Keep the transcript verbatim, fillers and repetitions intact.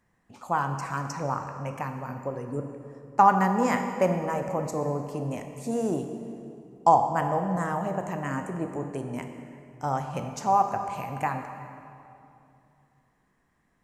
ความชาญฉลาดในการวางกลยุทธ์ตอนนั้นเนี่ยเป็นนายพลโซโรคินเนี่ยที่ออกมาโน้มน้าวให้ประธานาธิบดีปูตินเนี่ย เอ่อ เห็นชอบกับแผนการ